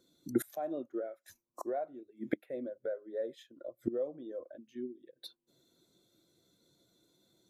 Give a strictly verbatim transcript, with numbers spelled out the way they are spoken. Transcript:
The final draft gradually became a variation of Romeo and Juliet.